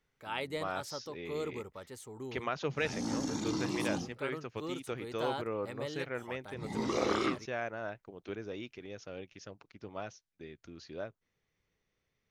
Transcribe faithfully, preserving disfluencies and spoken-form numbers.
más, eh, que más ofrecen, ¿no? Entonces, mira, siempre he visto fotitos y todo, pero no sé realmente, no tengo experiencia, nada. Como tú eres de ahí, quería saber quizá un poquito más de tu ciudad.